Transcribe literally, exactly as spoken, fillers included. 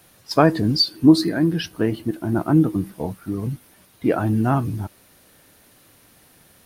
Zweitens muss sie ein Gespräch mit einer anderen Frau führen, die einen Namen hat.